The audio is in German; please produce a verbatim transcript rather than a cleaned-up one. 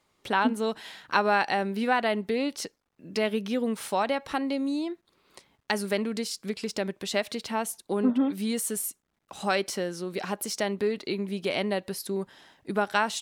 Plan so. Aber ähm, wie war dein Bild der Regierung vor der Pandemie? Also wenn du dich wirklich damit beschäftigt hast und mhm. wie ist es heute? So, wie, hat sich dein Bild irgendwie geändert? Bist du überrascht,